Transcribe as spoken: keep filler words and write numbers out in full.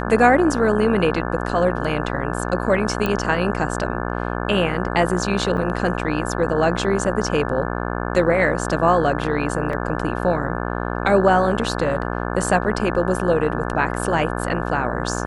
The gardens were illuminated with colored lanterns, according to the Italian custom, and, as is usual in countries where the luxuries of the table, the rarest of all luxuries in their complete form, are well understood, the supper table was loaded with wax lights and flowers.